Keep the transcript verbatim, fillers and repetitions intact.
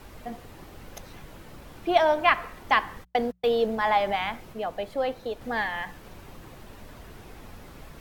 พี่เอิร์กอยากจัดเป็นธีมอะไรไหมเดี๋ยวไปช่วยคิดมา